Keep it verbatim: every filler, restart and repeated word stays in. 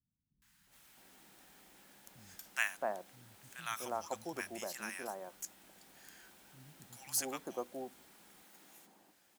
แต่แต่เวลาเวลาเขาพูดกับกูแบบนี้ทีไรอ่ะกูรู้สึกว่ากู